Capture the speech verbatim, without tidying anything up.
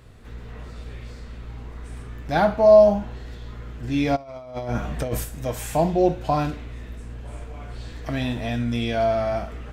That ball, the uh, the the fumbled punt. I mean, and the uh,